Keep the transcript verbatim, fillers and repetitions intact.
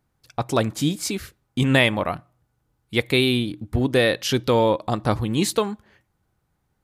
атлантійців і Неймора, який буде чи то антагоністом,